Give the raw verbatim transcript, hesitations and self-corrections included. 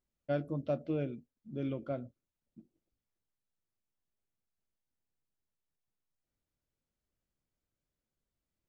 el contacto del, del local.